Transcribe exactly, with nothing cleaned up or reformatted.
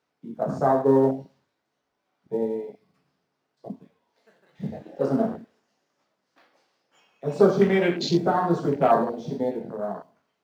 y pasado de something. Doesn't matter. And so she made it, she found this with album and she made it her own.